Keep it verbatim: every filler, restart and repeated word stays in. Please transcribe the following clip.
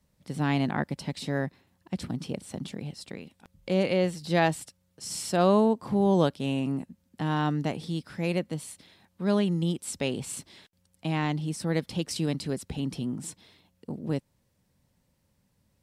design and architecture, a twentieth century history. It is just so cool looking um, that he created this really neat space, and he sort of takes you into his paintings with